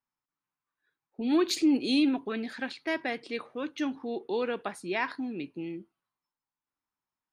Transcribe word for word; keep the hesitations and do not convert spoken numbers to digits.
Хүмүүжил нь ийм гунигхралтай байдлыг хуучин хүү өөрөө бас яахан мэднэ.